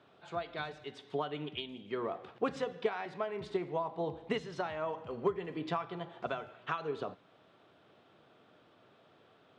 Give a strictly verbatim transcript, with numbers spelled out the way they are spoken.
That's right guys, it's flooding in Europe. What's up guys, my name's Dave Waffle, this is I O, and we're gonna be talking about how there's a